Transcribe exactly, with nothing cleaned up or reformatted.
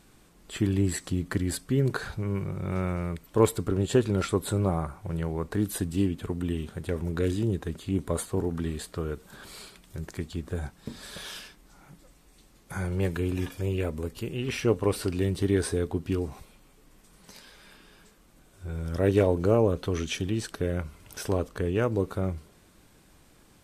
Чилийский Криспинг. Просто примечательно, что цена у него тридцать девять рублей, хотя в магазине такие по сто рублей стоят. Это какие-то мега элитные яблоки. И еще просто для интереса я купил Роял Гала, тоже чилийское, сладкое яблоко.